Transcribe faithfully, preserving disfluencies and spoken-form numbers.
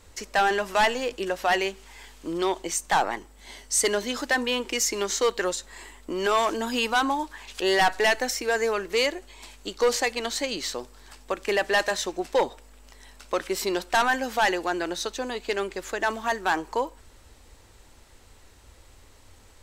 si estaban los vales y los vales no estaban. Se nos dijo también que si nosotros no nos íbamos, la plata se iba a devolver, y cosa que no se hizo, porque la plata se ocupó. Porque si no estaban los vales, cuando nosotros nos dijeron que fuéramos al banco,